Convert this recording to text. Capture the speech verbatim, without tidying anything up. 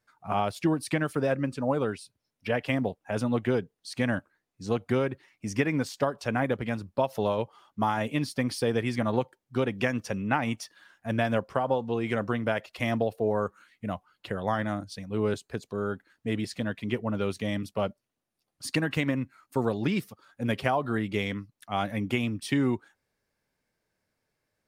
Uh, Stuart Skinner for the Edmonton Oilers. Jack Campbell hasn't looked good. Skinner, he's looked good. He's getting the start tonight up against Buffalo. My instincts say that he's going to look good again tonight. And then they're probably going to bring back Campbell for, you know, Carolina, Saint Louis, Pittsburgh. Maybe Skinner can get one of those games. But Skinner came in for relief in the Calgary game uh, in game two.